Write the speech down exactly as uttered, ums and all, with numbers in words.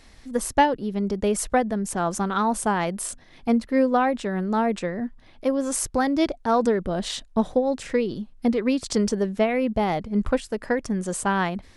the spout even did they spread themselves on all sides, and grew larger and larger. It was a splendid elder bush, a whole tree, and it reached into the very bed and pushed the curtains aside.